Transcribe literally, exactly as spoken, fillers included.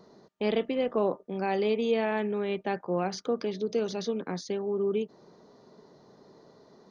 Errepideko galerianoetako askok ez dute osasun asegururik.